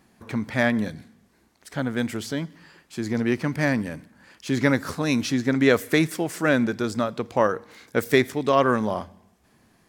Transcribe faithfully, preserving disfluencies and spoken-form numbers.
companion. It's kind of interesting. She's going to be a companion. She's going to cling. She's going to be a faithful friend that does not depart, a faithful daughter-in-law.